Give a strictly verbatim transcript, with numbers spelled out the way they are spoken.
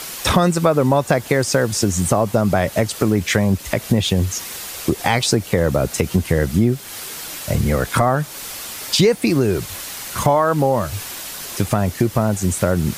tons of other multi-care services. It's all done by expertly trained technicians who actually care about taking care of you and your car. Jiffy Lube, car more. To find coupons and start an